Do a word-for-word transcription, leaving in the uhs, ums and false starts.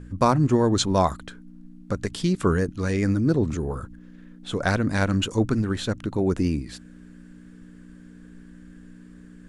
The bottom drawer was locked, but the key for it lay in the middle drawer, so Adam Adams opened the receptacle with ease.